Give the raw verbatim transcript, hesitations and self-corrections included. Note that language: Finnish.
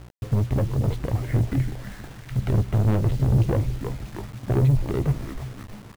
Voitte vaikka vastaa heti. Ja tuottaa ruokasta semmoisia olosuhteita.